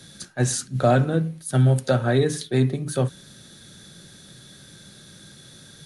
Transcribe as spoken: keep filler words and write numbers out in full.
has garnered some of the highest ratings of